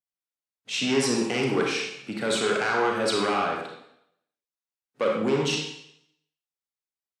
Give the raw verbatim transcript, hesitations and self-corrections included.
She is in anguish because her hour has arrived. But when she